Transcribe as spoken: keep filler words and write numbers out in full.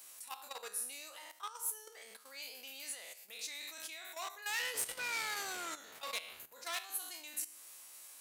talk about what's new and awesome in Korean indie music. Make sure you click here for playlist. Okay, we're trying out something new today.